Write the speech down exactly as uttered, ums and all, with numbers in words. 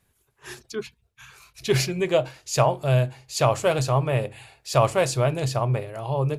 就是就是那个小呃小帅和小美，小帅喜欢那个小美，然后那